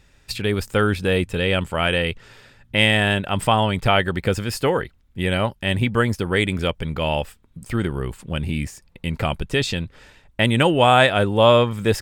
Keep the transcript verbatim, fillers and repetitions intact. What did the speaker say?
Yesterday was Thursday. Today I'm Friday. And I'm following Tiger because of his story, you know, and he brings the ratings up in golf through the roof when he's in competition. And you know why I love this